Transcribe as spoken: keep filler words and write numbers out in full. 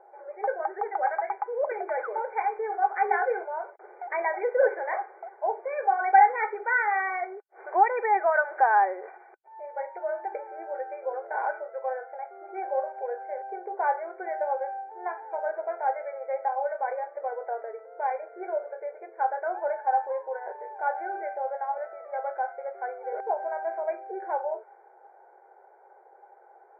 কিন্তু বন্ধুদের সাথে ওয়াটার পার্কে খুব এনজয় করো। Thank you mom, I love you mom, I love you two সোনা। ওকে মম, এবার আমি আসি, বাই। গরিবের গরমকাল, এবার একটু গরমটা বেশিই পড়েছে, এই গরমটা আর সহ্য করা যাচ্ছে না, কি যে গরম পড়েছে। কিন্তু কাজেও তো যেতে হবে না, সকাল সকাল কাজে বেরিয়ে যাই, তাহলে বাড়ি আসতে পারবো তাড়াতাড়ি। বাইরে কি রোদ উঠেছে, এদিকে ছাতাটাও ঘরে খারাপ হয়ে পড়ে আছে, কাজেও যেতে হবে, না হলে দিদি আবার কাজ থেকে ছাড়িয়ে দেবে। তখন আমরা সবাই কি খাবো?